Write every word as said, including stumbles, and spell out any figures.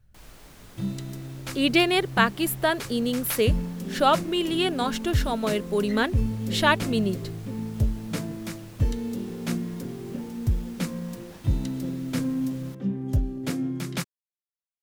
ইডেনের পাকিস্তান ইনিংসে সব মিলিয়ে নষ্ট সময়ের পরিমাণ ষাট মিনিট।